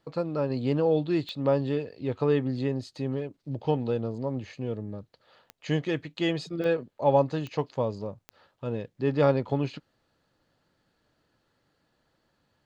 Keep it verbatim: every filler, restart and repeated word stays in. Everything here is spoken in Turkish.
Zaten de, hani, yeni olduğu için bence yakalayabileceğin Steam'i bu konuda en azından düşünüyorum ben. Çünkü Epic Games'in de avantajı çok fazla. Hani, dedi, hani, konuştuk